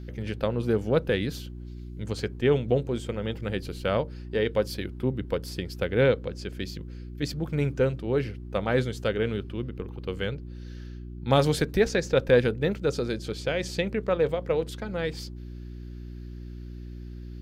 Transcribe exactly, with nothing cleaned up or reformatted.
marketing digital nos levou até isso, em você ter um bom posicionamento na rede social, e aí pode ser YouTube, pode ser Instagram, pode ser Facebook. Facebook nem tanto hoje, tá mais no Instagram e no YouTube, pelo que eu tô vendo. Mas você ter essa estratégia dentro dessas redes sociais sempre para levar para outros canais.